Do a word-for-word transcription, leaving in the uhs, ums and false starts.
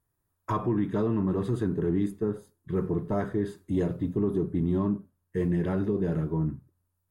Ha publicado numerosas entrevistas, reportajes y artículos de opinión en Heraldo de Aragón.